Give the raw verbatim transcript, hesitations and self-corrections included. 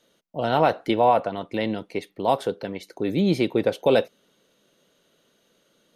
Olen alati vaadanud lennukis plaksutamist kui viisi, kuidas kollektiivselt